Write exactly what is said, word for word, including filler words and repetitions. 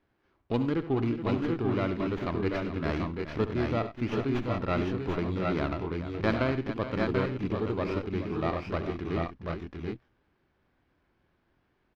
ഒന്നര കോടി മത്സ്യത്തൊഴിലാളികളുടെ സംരക്ഷണത്തിനായി പ്രത്യേക ഫിഷറീസ് മന്ത്രാലയം തുടങ്ങിയവയാണ് രണ്ടായിരത്തി പത്തൊൻപത് ഇരുപത് വർഷത്തിലേക്കുള്ള ബജറ്റിലെ ബജറ്റിലെ